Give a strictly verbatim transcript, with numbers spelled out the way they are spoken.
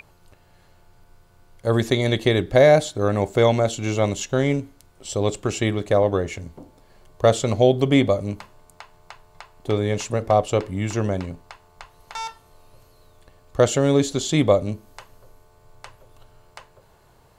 Everything indicated pass. There are no fail messages on the screen, so let's proceed with calibration. Press and hold the B button till the instrument pops up user menu. Press and release the C button